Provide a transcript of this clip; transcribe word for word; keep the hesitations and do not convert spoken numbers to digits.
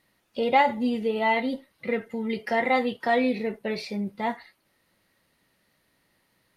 Era d'ideari republicà radical i representà